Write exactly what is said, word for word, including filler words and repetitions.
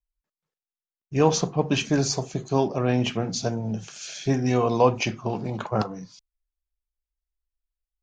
He also published philosophical arrangements and philological inquiries.